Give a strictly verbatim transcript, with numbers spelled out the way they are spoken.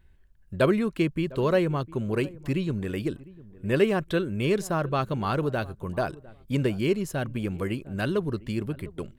WKB தோராயமாக்கும் முறை திரியும் நிலையில் நிலையாற்றல் நேர்சார்பாக மாறுவதாகக் கொண்டால் இந்த ஏரி சார்பியம் வழி நல்ல ஒரு தீர்வு கிட்டும்.